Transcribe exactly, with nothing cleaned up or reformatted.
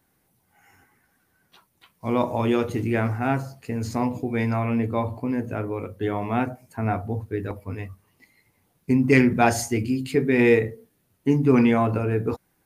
حالا آیات دیگه هم هست که انسان خوب اینا رو نگاه کنه، درباره قیامت تنبه پیدا کنه. این دلبستگی که به این دنیا داره، به